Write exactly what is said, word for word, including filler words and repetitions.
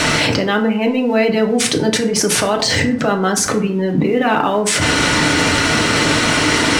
Der Name Hemingway, der ruft natürlich sofort hypermaskuline Bilder auf.